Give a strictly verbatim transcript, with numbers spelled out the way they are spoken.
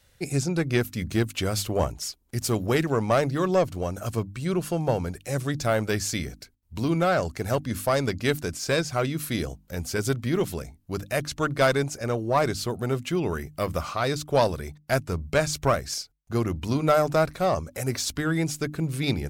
isn't a gift you give just once. It's a way to remind your loved one of a beautiful moment every time they see it. Blue Nile can help you find the gift that says how you feel and says it beautifully, with expert guidance and a wide assortment of jewelry of the highest quality at the best price. Go to Blue Nile dot com and experience the convenience